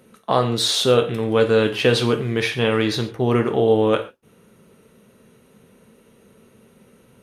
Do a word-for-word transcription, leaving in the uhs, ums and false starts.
uncertain whether Jesuit missionaries imported or